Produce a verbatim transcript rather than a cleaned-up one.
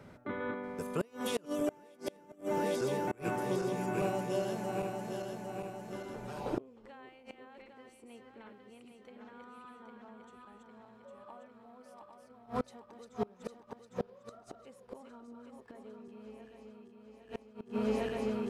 The flames shall rise, so grateful brother. Kaya the snake plant इतना लंबा हो चुका है, ऑलमोस्ट ऑलमोस्ट इसको हम करेंगे